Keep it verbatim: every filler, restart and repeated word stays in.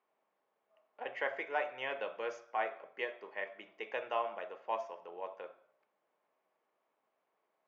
A traffic light near the burst pipe appeared to have been taken down by the force of the water.